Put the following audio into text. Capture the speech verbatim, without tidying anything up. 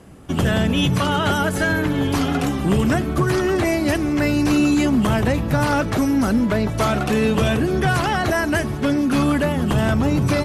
தனி பாசம் உனக்குள்ளே என்னை நீயும் அடை காக்கும் அன்பை பார்த்து வருங்கால நட்புங்கூட நம்மை